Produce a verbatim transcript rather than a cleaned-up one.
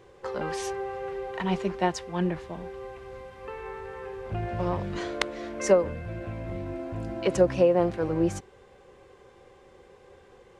close. And I think that's wonderful. Well, so it's okay then for Luis